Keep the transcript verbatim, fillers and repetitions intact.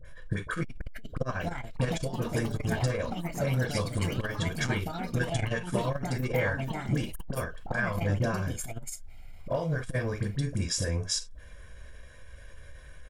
The creep, glide, catch hold of things with your tail, hang yourself from the branch of a tree, lift your head far into the air, leap, dart, bound, and dive. All her family could do these things.